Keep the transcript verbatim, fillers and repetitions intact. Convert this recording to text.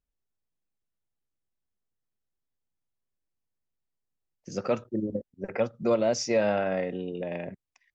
ذكرت ذكرت دول اسيا،